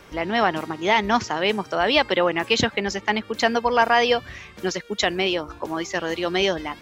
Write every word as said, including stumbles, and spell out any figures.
la nueva normalidad, no sabemos todavía, pero bueno, aquellos que nos están escuchando por la radio, nos escuchan medios, como dice Rodrigo, medios la